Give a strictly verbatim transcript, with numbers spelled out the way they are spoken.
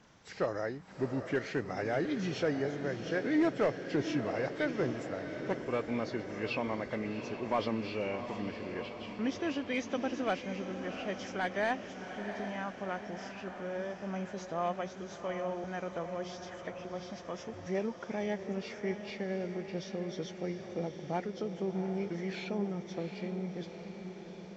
Wczoraj, bo był pierwszy maja i dzisiaj jest, będzie. I jutro trzeci maja też będzie fajnie. Akurat u nas jest wywieszona na kamienicy. Uważam, że powinno się wywieszać. Myślę, że to jest to bardzo ważne, żeby wywieszać flagę do widzenia Polaków, żeby zamanifestować tu swoją narodowość w taki właśnie sposób. W wielu krajach na świecie ludzie są ze swoich flag bardzo dumni, wiszą na co dzień. Jest